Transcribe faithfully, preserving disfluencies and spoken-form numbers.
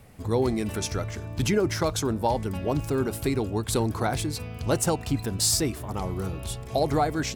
Growing infrastructure. Did you know trucks are involved in one-third of fatal work zone crashes? Let's help keep them safe on our roads. All drivers